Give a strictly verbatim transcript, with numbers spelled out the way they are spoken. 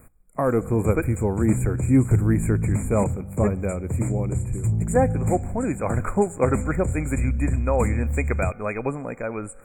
articles that but people research. You could research yourself and find out if you wanted to. Exactly. The whole point of these articles are to bring up things that you didn't know or you didn't think about. Like, it wasn't like I was